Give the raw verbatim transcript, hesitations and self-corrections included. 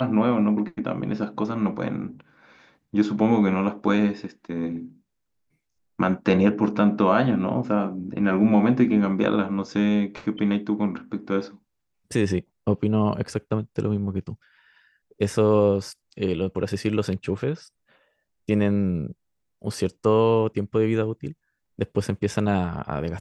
nuevos, ¿no? Porque también esas cosas no pueden, yo supongo que no las puedes, este, mantener por tantos años, ¿no? O sea, en algún momento hay que cambiarlas. No sé qué opinas tú con respecto a eso. Sí, sí, opino exactamente lo mismo que tú. Esos, eh, lo- por así decirlo, los enchufes tienen un cierto tiempo de vida útil, después empiezan a, a